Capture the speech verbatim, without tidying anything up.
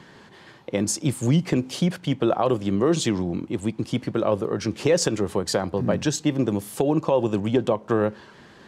And if we can keep people out of the emergency room, if we can keep people out of the urgent care center, for example, mm. by just giving them a phone call with a real doctor,